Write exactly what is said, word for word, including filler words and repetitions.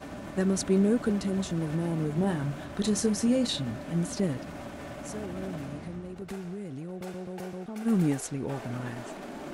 There must be no contention of man with man, but association instead. So only can labor be really or harmoniously organized.